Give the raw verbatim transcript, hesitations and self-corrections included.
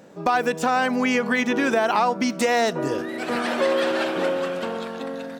By the time we agree to do that, I'll be dead.